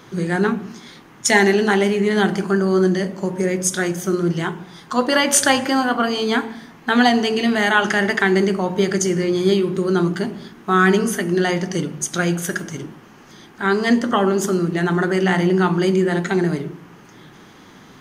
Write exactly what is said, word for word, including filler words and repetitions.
കാരണം ചാനൽ നല്ല രീതിയിൽ നടത്തിക്കൊണ്ട് പോകുന്നുണ്ട്. കോപ്പിറൈറ്റ് സ്ട്രൈക്സ് ഒന്നുമില്ല. കോപ്പിറൈറ്റ് സ്ട്രൈക്ക് എന്നൊക്കെ പറഞ്ഞു കഴിഞ്ഞാൽ നമ്മൾ എന്തെങ്കിലും വേറെ ആൾക്കാരുടെ കണ്ടന്റ് കോപ്പിയൊക്കെ ചെയ്ത് കഴിഞ്ഞ് കഴിഞ്ഞാൽ യൂട്യൂബ് നമുക്ക് വാർണിംഗ് സിഗ്നലായിട്ട് തരും, സ്ട്രൈക്സ് ഒക്കെ തരും. അങ്ങനത്തെ പ്രോബ്ലംസ് ഒന്നുമില്ല. നമ്മുടെ പേരിൽ ആരെങ്കിലും കംപ്ലയിൻറ്റ് ചെയ്താലൊക്കെ അങ്ങനെ വരും.